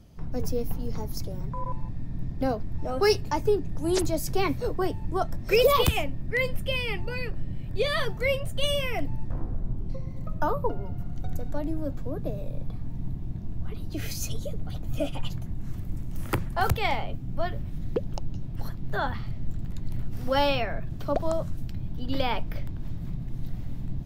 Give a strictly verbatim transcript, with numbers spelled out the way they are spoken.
Let's see if you have scan. No. No. Wait, I think green just scanned. Wait, look. Green yes. scan. Green scan. Yeah, green scan. Oh, dead body reported. Why did you say it like that? Okay, but what the? Where? Purple elect.